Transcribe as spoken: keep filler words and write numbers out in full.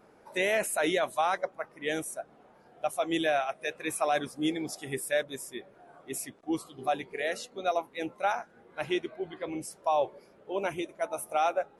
até sair a vaga para criança da família até três salários mínimos que recebe esse, esse custo do Vale Creche. Quando ela entrar na rede pública municipal ou na rede cadastrada,